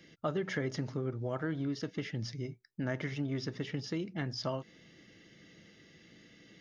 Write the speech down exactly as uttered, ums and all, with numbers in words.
Other traits include water use efficiency, nitrogen use efficiency, and salt.